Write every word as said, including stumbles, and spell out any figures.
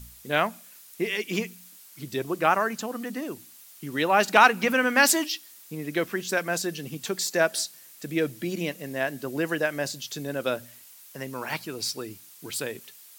You know, he, he, he did what God already told him to do. He realized God had given him a message. He needed to go preach that message, and he took steps to be obedient in that and deliver that message to Nineveh, and they miraculously were saved.